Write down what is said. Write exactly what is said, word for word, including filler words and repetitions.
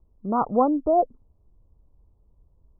Not one bit?